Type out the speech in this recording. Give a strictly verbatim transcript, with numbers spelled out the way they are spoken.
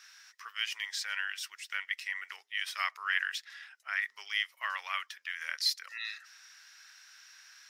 provisioning centers, which then became adult use operators, I believe are allowed to do that still.